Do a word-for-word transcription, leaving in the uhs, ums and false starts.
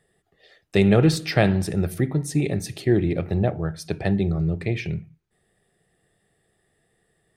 They noticed trends in the frequency and security of the networks depending on location.